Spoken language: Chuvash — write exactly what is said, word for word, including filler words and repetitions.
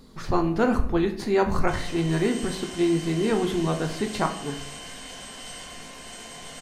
Пуҫлантӑрах полици япӑхрах членӗрен преступленийсене уҫӑмлатасси чакнӑ.